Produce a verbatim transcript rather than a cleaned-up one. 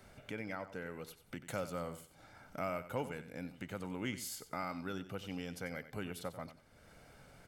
getting out there was because of uh, COVID and because of Luis um, really pushing me and saying, like, put your stuff on